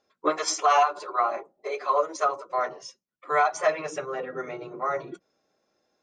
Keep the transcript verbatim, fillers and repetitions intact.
When the Slavs arrived, they called themselves the Varnes, perhaps having assimilated remaining Varni.